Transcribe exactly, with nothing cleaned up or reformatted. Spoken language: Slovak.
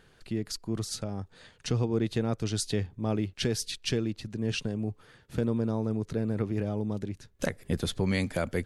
exkurs a čo hovoríte na to, že ste mali česť čeliť dnešnému fenomenálnemu trénerovi Realu Madrid? Tak je to spomienka